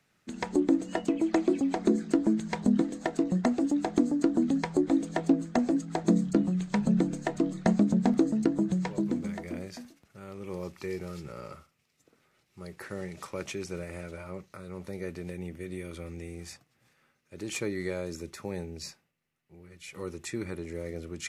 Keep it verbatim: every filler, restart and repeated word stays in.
Update on uh, my current clutches that I have out. I don't think I did any videos on these. I did show you guys the twins, which or the two-headed dragons, which